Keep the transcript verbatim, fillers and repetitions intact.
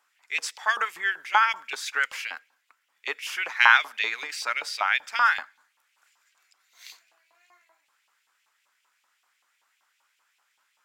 It's part of your job description. It should have daily set-aside time.